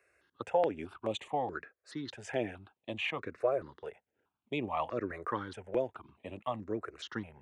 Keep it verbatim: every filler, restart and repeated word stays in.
A tall youth rushed forward, seized his hand, and shook it violently, meanwhile uttering cries of welcome in an unbroken stream.